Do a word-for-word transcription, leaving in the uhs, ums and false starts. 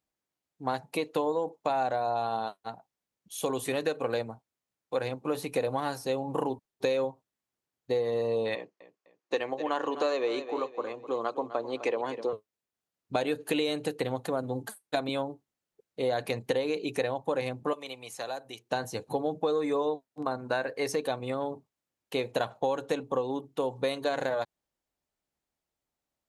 más que todo para soluciones de problemas. Por ejemplo, si queremos hacer un ruteo de, tenemos una ruta de vehículos, por ejemplo, de una compañía y queremos entonces varios clientes, tenemos que mandar un camión eh, a que entregue y queremos, por ejemplo, minimizar las distancias. ¿Cómo puedo yo mandar ese camión que transporte el producto, venga,